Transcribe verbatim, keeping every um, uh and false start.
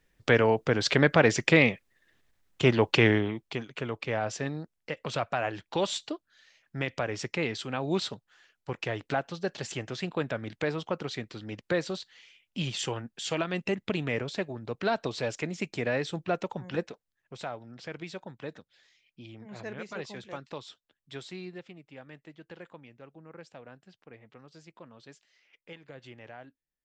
pero, pero es que me parece que, que lo que, que, que lo que hacen, eh, o sea, para el costo, me parece que es un abuso, porque hay platos de trescientos cincuenta mil pesos, cuatrocientos mil pesos, y son solamente el primero o segundo plato, o sea, es que ni siquiera es un plato Mm, completo, o sea, un servicio completo. Y un a mí me servicio pareció completo. espantoso. Yo sí, definitivamente, yo te recomiendo algunos restaurantes, por ejemplo, no sé si conoces El Gallineral